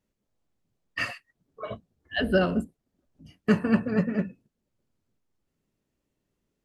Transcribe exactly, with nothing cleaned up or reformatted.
Nós vamos.